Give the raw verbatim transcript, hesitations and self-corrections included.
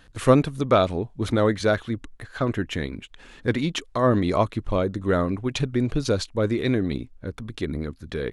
The front of the battle was now exactly counterchanged, and each army occupied the ground which had been possessed by the enemy at the beginning of the day.